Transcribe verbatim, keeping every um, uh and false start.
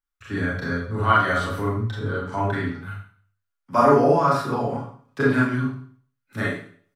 Fordi at øh, nu har de altså fundet øh, vragdelene. Var du overrasket over den her nyhed? Nej.